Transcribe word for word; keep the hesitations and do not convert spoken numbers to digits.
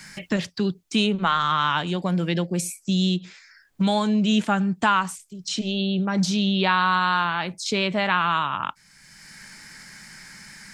per tutti, ma io quando vedo questi mondi fantastici, magia, eccetera,